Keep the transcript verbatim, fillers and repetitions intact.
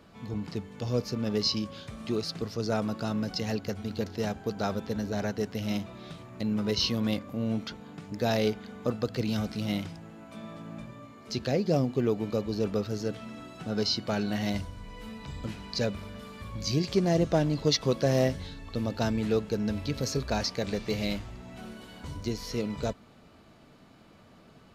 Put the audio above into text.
घूमते बहुत से मवेशी जो इस पुरफ़ज़ा मकाम में चहलकदमी करते आपको दावत नज़ारा देते हैं। इन मवेशियों में ऊँट, गाय और बकरियां होती हैं। चिकाई गांव के लोगों का गुजर बसर मवेशी पालना है और जब झील किनारे पानी खुश्क होता है तो मकामी लोग गंदम की फसल काश्त कर लेते हैं, जिससे उनका